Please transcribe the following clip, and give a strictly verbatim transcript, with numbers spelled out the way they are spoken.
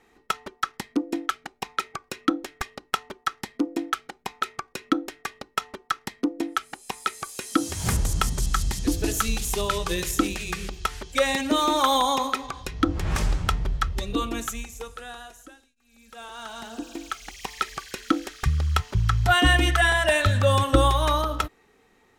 Es preciso decir que no cuando no existe otra salida para evitar el dolor.